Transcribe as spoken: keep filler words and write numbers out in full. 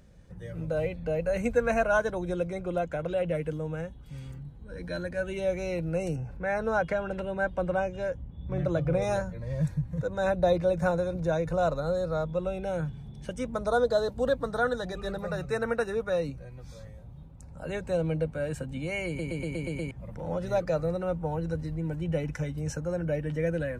diet diet ਅਸੀਂ ਤੇ ਮੈਂ ਰਾਹ ਚ ਰੁਕ ਜੇ ਲੱਗੇ ਗੁੱਲਾ ਕੱਢ ਲਿਆ ਡਾਈਟ ਲੋ ਮੈਂ ਗੱਲ ਕਰ ਰਹੀ ਹੈ ਕਿ ਨਹੀਂ ਮੈਂ ਇਹਨੂੰ ਆਖਿਆ ਮਨਿੰਦਰ ਨੂੰ ਮੈਂ ਪੰਦਰਾਂ ਕੁ ਮਿੰਟ ਲੱਗਣੇ ਆ ਤੇ ਮੈਂ ਡਾਈਟ ਵਾਲੀ ਥਾਂ ਤੇ ਤੈਨੂੰ ਜਾ ਕੇ ਖਿਲਾਰਦਾ ਤੇ ਰੱਬ ਵੱਲੋਂ ਹੀ ਨਾ ਸੱਚੀ ਪੰਦਰਾਂ ਵੀ ਕਹਦੇ ਪੂਰੇ ਪੰਦਰਾਂ ਵੀ ਲੱਗੇ ਤਿੰਨ ਮਿੰਟ ਤਿੰਨ ਮਿੰਟ ਅਜੇ ਵੀ ਪਏ ਜੀ ਅਜੇ ਤਿੰਨ ਮਿੰਟ ਪਏ ਸੱਜੀਏ ਪਹੁੰਚਦਾ ਕਰਦਾ ਤੈਨੂੰ ਮੈਂ ਪਹੁੰਚਦਾ ਜਿੰਨੀ ਮਰਜ਼ੀ ਡਾਈਟ ਖਾਈ ਜਾਈਂ ਸਿੱਧਾ ਤੈਨੂੰ ਡਾਈਟ ਵਾਲੀ ਜਗ੍ਹਾ ਤੇ ਲੈ ਜਾਣਾ